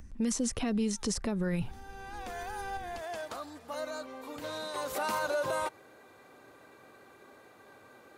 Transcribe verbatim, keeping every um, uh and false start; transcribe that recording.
Missus Kebi's discovery.